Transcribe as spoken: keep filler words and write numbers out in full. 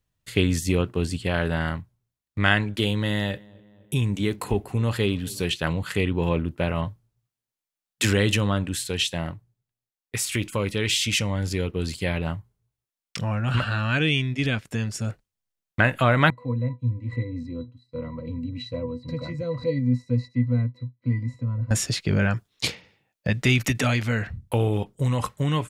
خیلی زیاد بازی کردم. من گیم ایندی کوکون رو خیلی دوست داشتم، اون خیلی باحال بود برام. درج رو من دوست داشتم. استریت فایتر شش رو من زیاد بازی کردم. آره همه رو ایندی رفته امسال. من آره من کلا ایندی خیلی زیاد دوست دارم و ایندی بیشتر بازی میکنم. تو چیزام خیلی دوست داشتی و تو پلیلیست من هستش که برم. دیو د دایور. او اونو اونو